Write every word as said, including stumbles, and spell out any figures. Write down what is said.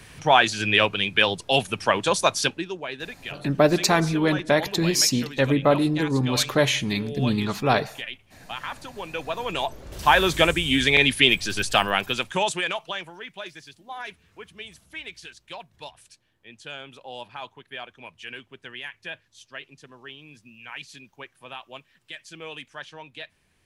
prizes in the opening build of the Protoss. That's simply the way that it goes. And by the time he went back to his seat, everybody in the room was questioning the meaning of life. I have to wonder whether or not Tyler's going to be using any Phoenixes this time around, because of course we are not playing for replays, this is live, which means Phoenixes got buffed in terms of how quick they are to come up. Janook with the reactor, straight into Marines, nice and quick for that one. Get some early pressure on, get